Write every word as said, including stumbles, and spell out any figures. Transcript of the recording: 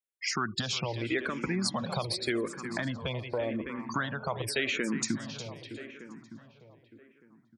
traditional media companies when it comes to anything from greater compensation to